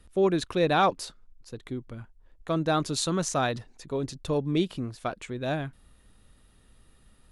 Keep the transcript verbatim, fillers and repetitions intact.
"Ford has cleared out," said Cooper. "Gone down to Summerside to go into Tobe Meeking's factory there."